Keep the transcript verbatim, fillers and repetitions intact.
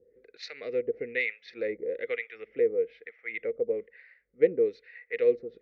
some other different names, like uh, according to the flavors. If we talk about Windows, it also